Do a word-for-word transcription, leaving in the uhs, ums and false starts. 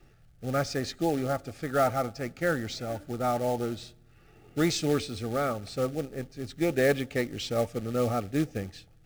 When I say school, you'll have to figure out how to take care of yourself without all those resources around. So it it, it's good to educate yourself and to know how to do things.